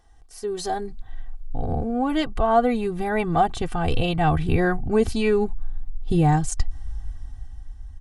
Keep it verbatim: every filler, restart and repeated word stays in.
Susan, would it bother you very much if I ate out here with you? He asked.